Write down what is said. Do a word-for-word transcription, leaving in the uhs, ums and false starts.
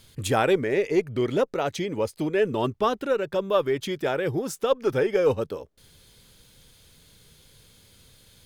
જ્યારે મેં એક દુર્લભ પ્રાચીન વસ્તુને નોંધપાત્ર રકમમાં વેચી ત્યારે હું સ્તબ્ધ થઈ ગયો હતો.